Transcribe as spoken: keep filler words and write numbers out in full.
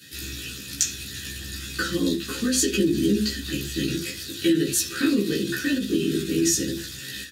called Corsican mint, I think, and it's probably incredibly invasive.